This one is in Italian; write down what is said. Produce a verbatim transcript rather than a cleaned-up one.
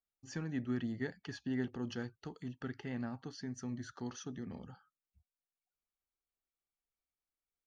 Introduzione di due righe che spiega il progetto e il perché è nato senza un discorso di un'ora.